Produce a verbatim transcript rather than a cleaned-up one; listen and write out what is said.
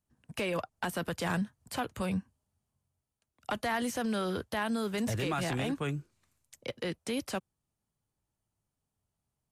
gav Aserbajdsjan tolv point. Og der er ligesom noget, der er noget venskab her, ikke? Er det maksimal point? Ja, det er top.